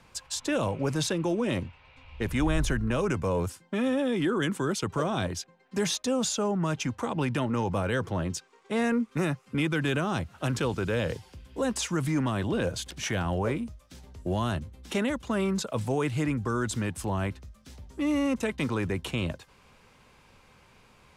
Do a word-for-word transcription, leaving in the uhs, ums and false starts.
still with a single wing? If you answered no to both, eh, you're in for a surprise. There's still so much you probably don't know about airplanes, and eh, neither did I until today. Let's review my list, shall we? one. Can airplanes avoid hitting birds mid-flight? Eh, technically they can't.